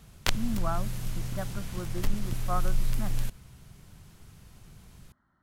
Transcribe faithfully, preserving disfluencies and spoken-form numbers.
Meanwhile, his captors were busy with further dismay.